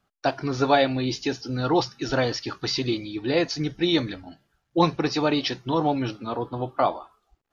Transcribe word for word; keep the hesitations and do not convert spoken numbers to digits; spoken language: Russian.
Так называемый естественный рост израильских поселений является неприемлемым, он противоречит нормам международного права.